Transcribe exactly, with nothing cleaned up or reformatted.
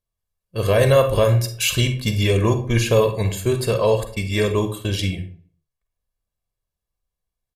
Rainer Brandt schrieb die Dialogbücher und führte auch die Dialogregie.